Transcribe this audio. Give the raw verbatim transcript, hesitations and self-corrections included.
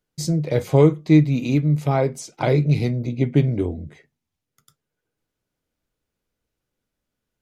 Anschließend erfolgte die ebenfalls eigenhändige Bindung.